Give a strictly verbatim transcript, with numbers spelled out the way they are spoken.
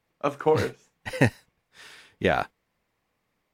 Of course. Yeah.